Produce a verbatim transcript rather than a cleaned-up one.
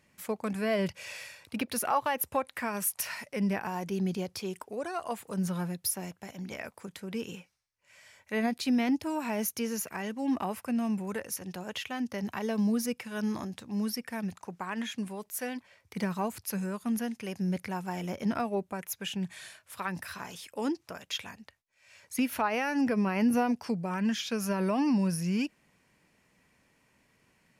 Funk und Welt. Die gibt es auch als Podcast in der A R D-Mediathek oder auf unserer Website bei m d r kultur punkt d e. Renacimento heißt dieses Album. Aufgenommen wurde es in Deutschland, denn alle Musikerinnen und Musiker mit kubanischen Wurzeln, die darauf zu hören sind, leben mittlerweile in Europa zwischen Frankreich und Deutschland. Sie feiern gemeinsam kubanische Salonmusik.